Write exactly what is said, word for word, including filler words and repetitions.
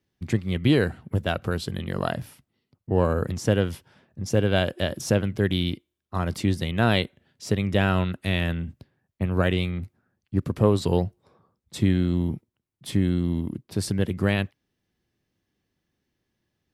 drinking a beer with that person in your life. Or instead of instead of at, at seven thirty on a Tuesday night, sitting down and and writing your proposal to to to submit a grant